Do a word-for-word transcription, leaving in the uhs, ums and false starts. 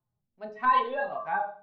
มันใช่เรื่องเหรอครับ